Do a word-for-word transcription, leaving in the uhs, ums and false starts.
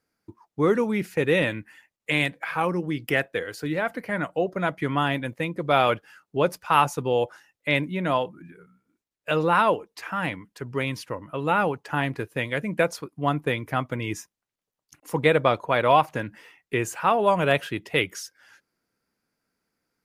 where do we fit in and how do we get there? So you have to kind of open up your mind and think about what's possible and, you know, allow time to brainstorm, allow time to think. I think that's one thing companies forget about quite often is how long it actually takes